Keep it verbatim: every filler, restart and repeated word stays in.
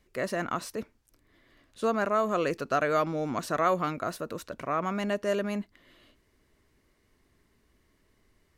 kesän asti. Suomen Rauhanliitto tarjoaa muun muassa rauhankasvatusta draamamenetelmin